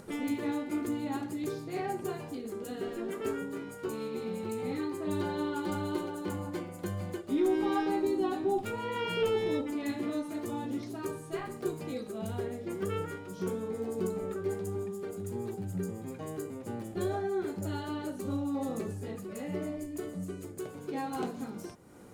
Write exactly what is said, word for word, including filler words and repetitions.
Se algum dia a tristeza quiser entrar e uma bebida por perto, porque você pode estar certo que vai chorar. Tantas você fez que ela alcançou.